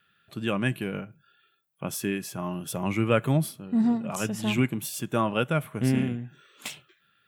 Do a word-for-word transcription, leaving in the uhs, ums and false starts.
Te dire, mec, euh, c'est, c'est, un, c'est un jeu vacances, euh, mmh, arrête d'y jouer comme si c'était un vrai taf, quoi. Mmh. C'est...